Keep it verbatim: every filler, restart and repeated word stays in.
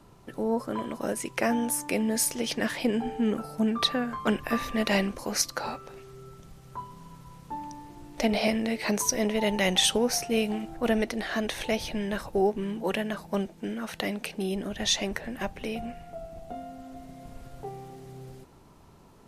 Ohren und roll sie ganz genüsslich nach hinten runter und öffne deinen Brustkorb. Deine Hände kannst du entweder in deinen Schoß legen oder mit den Handflächen nach oben oder nach unten auf deinen Knien oder Schenkeln ablegen.